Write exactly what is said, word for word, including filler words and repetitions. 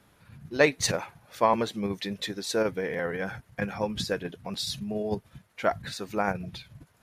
Later, farmers moved into the survey area and homesteaded on small tracts of land.